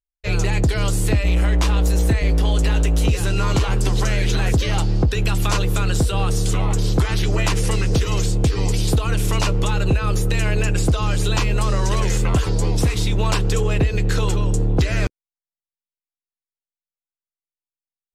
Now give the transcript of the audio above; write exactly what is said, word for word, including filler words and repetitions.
That girl say her top's insane. Pulled out the keys and unlocked the range. Like, yeah, think I finally found the sauce. Graduated from the juice. Started from the bottom, now I'm staring at the stars laying on the roof. Say she wanna do it in the coupe. Damn.